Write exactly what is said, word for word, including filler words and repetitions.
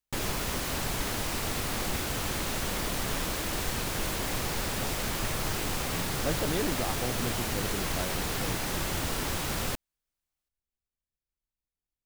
Mas também eles arrumam como é que pelo pai.